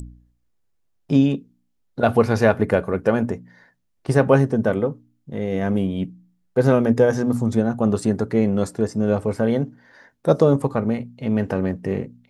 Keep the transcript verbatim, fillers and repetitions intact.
y la fuerza sea aplicada correctamente. Quizá puedas intentarlo. Eh, a mí personalmente a veces me funciona cuando siento que no estoy haciendo la fuerza bien. Trato de enfocarme en mentalmente